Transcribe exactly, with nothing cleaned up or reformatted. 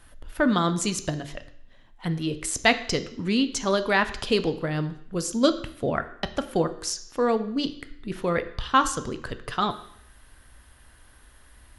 for Momsey's benefit, and the expected re-telegraphed cablegram was looked for at the Forks for a week before it possibly could come.